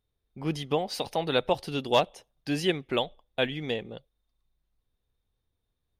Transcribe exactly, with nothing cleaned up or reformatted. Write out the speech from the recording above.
Gaudiband sortant de la porte de droite, deuxième plan, à lui-même.